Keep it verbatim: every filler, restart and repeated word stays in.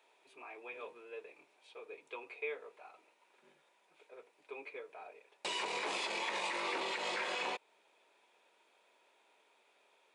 It's my way of living, so they don't care about it. Uh, don't care about it.